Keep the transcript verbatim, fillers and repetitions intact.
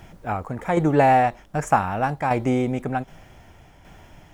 คนไข้ดูแลรักษาร่างกายดีมีกำลัง